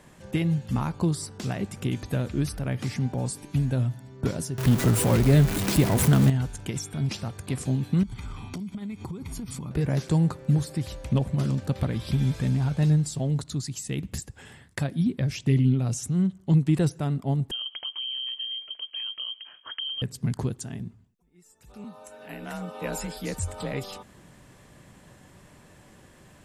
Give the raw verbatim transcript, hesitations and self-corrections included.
Den Markus Weitgeb der österreichischen Post in der Börse People Folge. Die Aufnahme hat gestern stattgefunden und meine kurze Vorbereitung musste ich nochmal unterbrechen, denn er hat einen Song zu sich selbst K I erstellen lassen und wie das dann on jetzt mal kurz ein. Ist einer, der sich jetzt gleich